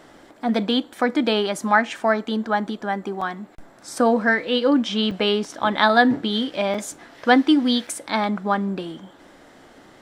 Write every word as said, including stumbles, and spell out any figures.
And the date for today is March fourteenth, twenty twenty-one. So her A O G based on L M P is twenty weeks and one day.